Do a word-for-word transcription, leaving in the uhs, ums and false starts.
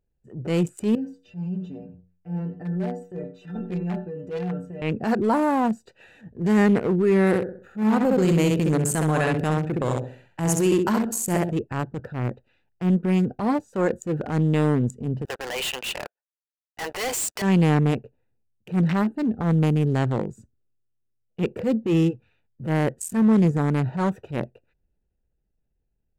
They see us changing, and unless they're jumping up and down saying, "At last," then we're probably making them somewhat uncomfortable as we upset the apple cart and bring all sorts of unknowns into the relationship. And this dynamic can happen on many levels. It could be that someone is on a health kick